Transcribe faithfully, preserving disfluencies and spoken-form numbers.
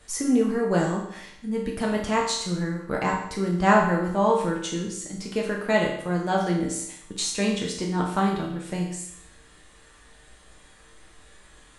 Sue knew her well, and had become attached to her, were apt to endow her with all virtues, and to give her credit for a loveliness which strangers did not find on her face.